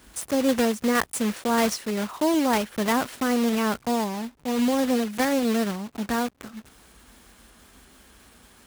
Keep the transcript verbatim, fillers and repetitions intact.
Study those gnats and flies for your whole life without finding out all, or more than a very little, about them.